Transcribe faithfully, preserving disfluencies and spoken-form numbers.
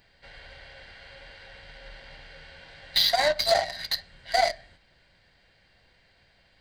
Sharp left, then.